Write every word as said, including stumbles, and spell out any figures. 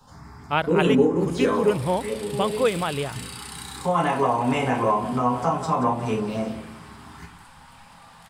ᱟᱨ ᱟᱹᱞᱤᱧ ᱠᱷᱩᱛᱤ ᱯᱩᱨᱚᱱ ᱦᱚᱸ ᱵᱟᱝᱠᱚ ᱮᱢᱟ ᱞᱮᱭᱟ พ่อนักร้องแม่นักร้องน้องต้องชอบร้องเพลงแน่